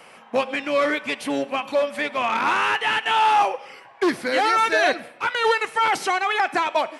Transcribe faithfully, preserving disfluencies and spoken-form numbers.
But me know Ricky Trooper come figure. I don't know. Defend yourself. I mean, when the first round, we are talking about